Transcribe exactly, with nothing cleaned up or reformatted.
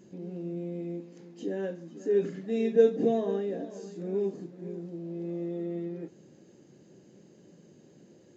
کتفی به پایت سوختی